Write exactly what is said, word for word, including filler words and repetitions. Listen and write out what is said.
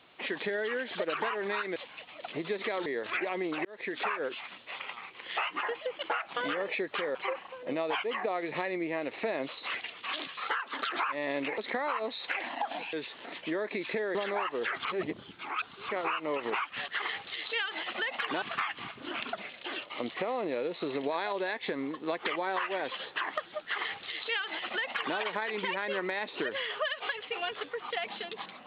Yorkshire Terriers, but a better name is, he just got here. I mean, Yorkshire Terrier. Yorkshire Terrier. And now the big dog is hiding behind a fence. And there's Carlos. His Yorkie Terrier run over. He got run over. Now, I'm telling you, this is a wild action, like the Wild West. Now they're hiding behind their master. He wants the protection.